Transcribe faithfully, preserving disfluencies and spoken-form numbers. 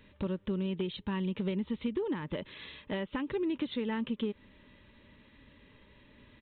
පොරොත්තුනේ දේශපාලනික වෙනස සිදු වුණාද? සංක්‍රමණික ශ්‍රී ලාංකිකයේ